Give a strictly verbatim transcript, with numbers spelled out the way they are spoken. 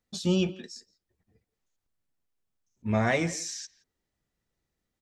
simples, mas